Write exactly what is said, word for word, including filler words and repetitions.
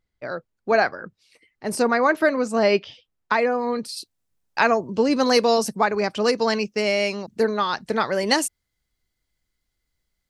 or whatever. And so my one friend was like, I don't, I don't believe in labels. Like, why do we have to label anything? They're not, they're not really necessary.